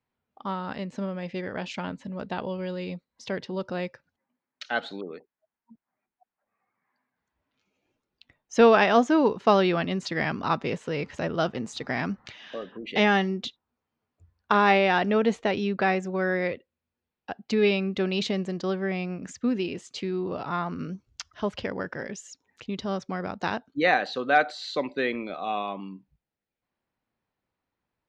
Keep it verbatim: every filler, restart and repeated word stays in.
uh, in some of my favorite restaurants and what that will really start to look like. Absolutely. So I also follow you on Instagram, obviously, because I love Instagram. Oh, appreciate it. And I uh, noticed that you guys were doing donations and delivering smoothies to um, healthcare workers. Can you tell us more about that? Yeah, so that's something um,